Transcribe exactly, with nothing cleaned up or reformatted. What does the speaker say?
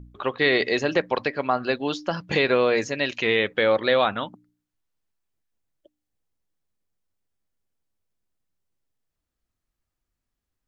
Creo que es el deporte que más le gusta, pero es en el que peor le va, ¿no?